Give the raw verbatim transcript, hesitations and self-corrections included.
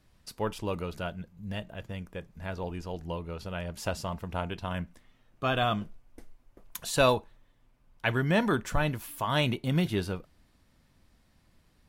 sports logos dot net, I think, that has all these old logos that I obsess on from time to time. But um, so I remember trying to find images of